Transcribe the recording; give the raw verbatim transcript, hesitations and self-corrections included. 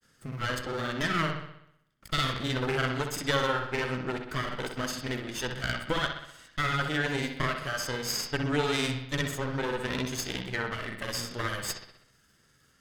from high school, and now, um, you know, we haven't lived together, we haven't really caught up as much as maybe we should have, but uh, hearing these podcasts has been really informative and interesting to hear about your guys' lives.